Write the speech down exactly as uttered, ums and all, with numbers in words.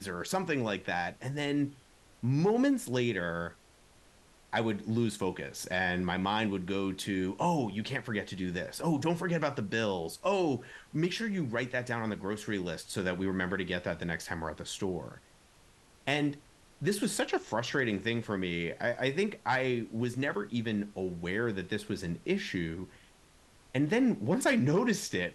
or something like that. And then moments later, I would lose focus and my mind would go to, oh, you can't forget to do this. Oh, don't forget about the bills. Oh, make sure you write that down on the grocery list so that we remember to get that the next time we're at the store. And this was such a frustrating thing for me. I, I think I was never even aware that this was an issue. And then once I noticed it,